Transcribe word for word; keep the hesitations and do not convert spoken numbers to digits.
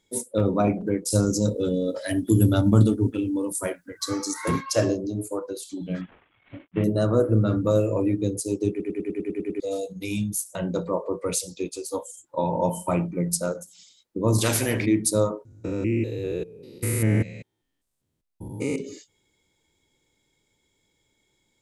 uh, white blood cells uh, and to remember the total number of white blood cells is very challenging for the student. They never remember, or you can say the uh, names and the proper percentages of, of, of white blood cells, because definitely it's a uh,